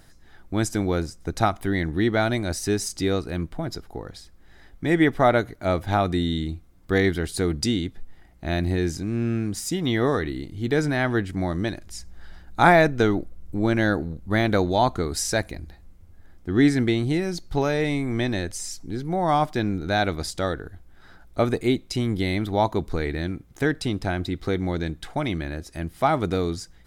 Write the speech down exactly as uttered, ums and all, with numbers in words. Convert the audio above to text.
Winston was the top three in rebounding, assists, steals, and points, of course. Maybe a product of how the Braves are so deep and his mm, seniority. He doesn't average more minutes. I had the winner Randall Walco second. The reason being his playing minutes is more often that of a starter. Of the eighteen games Walco played in, thirteen times he played more than twenty minutes, and five of those